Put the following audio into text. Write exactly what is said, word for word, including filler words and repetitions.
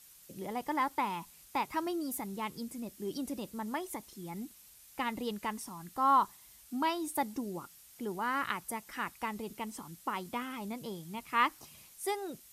หรืออะไรก็แล้วแต่แต่ถ้าไม่มีสัญญาณอินเทอร์เน็ตหรืออินเทอร์เน็ตมันไม่เสถียรการเรียนการสอนก็ไม่สะดวกหรือว่าอาจจะขาดการเรียนการสอนไปได้นั่นเองนะคะซึ่ง